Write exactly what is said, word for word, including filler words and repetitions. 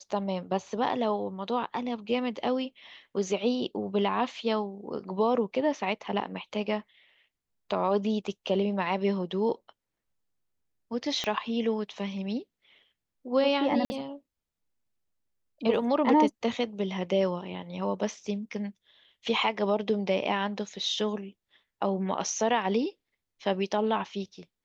تمام، بس بقى لو الموضوع قلب جامد قوي وزعيق وبالعافية وإجبار وكده، ساعتها لأ، محتاجة تقعدي تتكلمي معاه بهدوء وتشرحي له وتفهميه، بصي انا ويعني مش بصي الأمور انا بتتاخد بالهداوة. يعني هو بس يمكن في حاجة برضو مضايقاه عنده في الشغل أو مؤثرة عليه، فبيطلع فيكي.